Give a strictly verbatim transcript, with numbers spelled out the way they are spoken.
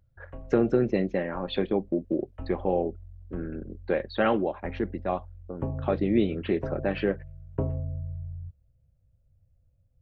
增增减减，然后修修补补，最后嗯对，虽然我还是比较嗯靠近运营这一侧，但是